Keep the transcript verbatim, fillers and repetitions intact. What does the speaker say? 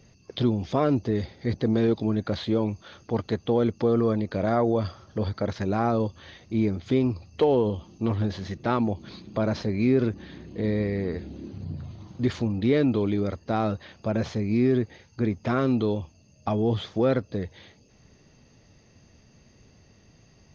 triunfante este medio de comunicación, porque todo el pueblo de Nicaragua, los escarcelados y en fin, todos nos necesitamos para seguir eh, difundiendo libertad, para seguir gritando a voz fuerte